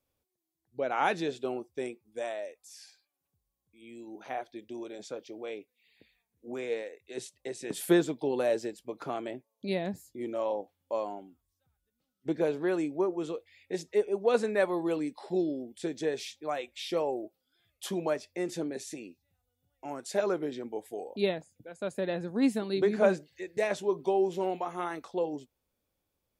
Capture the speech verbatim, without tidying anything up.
But I just don't think that you have to do it in such a way where it's it's as physical as it's becoming. Yes. You know, um, because really, what was it's, it, it wasn't never really cool to just like show too much intimacy on television before. Yes, that's what I said. As recently, because we were... that's what goes on behind closed